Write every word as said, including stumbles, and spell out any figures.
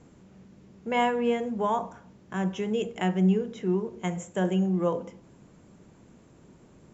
Mariam Walk Aljunied Avenue Two and Stirling Road